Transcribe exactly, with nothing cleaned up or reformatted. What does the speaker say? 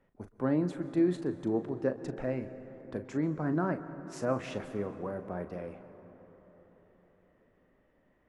With brains reduced a doable debt to pay, to dream by night, sell Sheffield ware by day.